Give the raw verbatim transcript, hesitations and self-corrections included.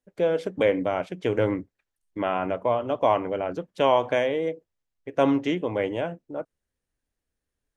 cái sức bền và sức chịu đựng, mà nó còn nó còn gọi là giúp cho cái cái tâm trí của mình nhá, nó